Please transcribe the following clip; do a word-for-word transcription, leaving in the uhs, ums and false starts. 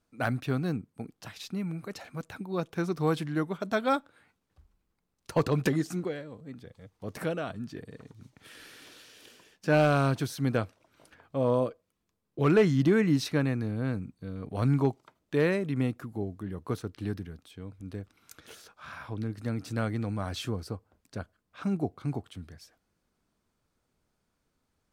남편은 뭐 자신이 뭔가 잘못한 것 같아서 도와주려고 하다가 더 덤탱이 쓴 거예요. 이제 어떡하나 이제. 자, 좋습니다. 어, 원래 일요일 이 시간에는 원곡 때 리메이크 곡을 엮어서 들려드렸죠. 근데 아, 오늘 그냥 지나가기 너무 아쉬워서 자, 한 곡 한 곡 준비했어요.